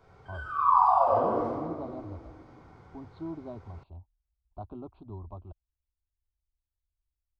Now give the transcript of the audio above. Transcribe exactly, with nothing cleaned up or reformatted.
हय जाल्यार जाता पूण चड जायत मातशें ताका लक्ष दवरपाक लाय.